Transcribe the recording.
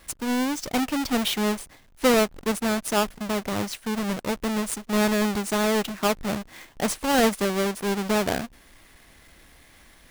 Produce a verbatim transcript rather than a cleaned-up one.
Displeased and contemptuous, Philip was not softened by Guy's freedom and openness of manner and desire to help him as far as their roads lay together.